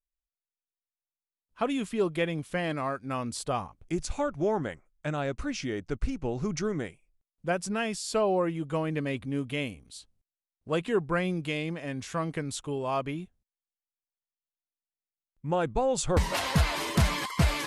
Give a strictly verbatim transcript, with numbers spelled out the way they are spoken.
How do you feel getting fan art nonstop? It's heartwarming, and I appreciate the people who drew me. That's nice. So are you going to make new games? Like your Brain Game and Shrunken School Obby? My balls hurt.